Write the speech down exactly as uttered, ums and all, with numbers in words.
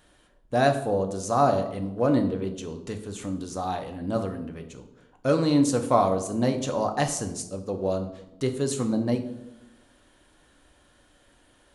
Therefore, desire in one individual differs from desire in another individual, only insofar as the nature or essence of the one differs from the nature